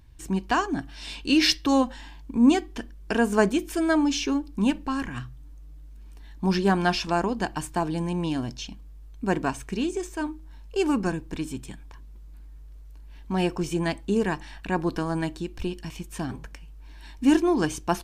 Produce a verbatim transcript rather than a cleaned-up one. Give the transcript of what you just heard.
сметана, и что нет, разводиться нам еще не пора. Мужьям нашего рода оставлены мелочи: борьба с кризисом и выборы президента. Моя кузина Ира работала на Кипре официанткой. Вернулась, поскольку